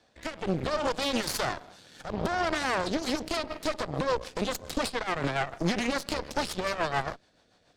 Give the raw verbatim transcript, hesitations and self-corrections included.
Go within yourself. A bow and arrow, you, you can't take a bow and just push it out in the air. You just can't push the arrow out.